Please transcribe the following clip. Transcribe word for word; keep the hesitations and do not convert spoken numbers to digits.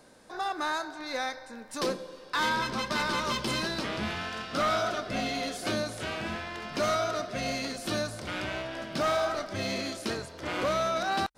My mind's reacting to it. I'm about to go to pieces, go to pieces, go to pieces. Oh.